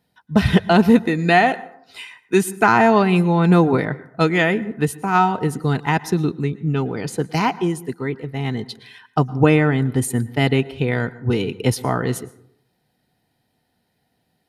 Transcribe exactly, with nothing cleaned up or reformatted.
But other than that, the style ain't going nowhere, okay? The style is going absolutely nowhere. So that is the great advantage of wearing the synthetic hair wig as far as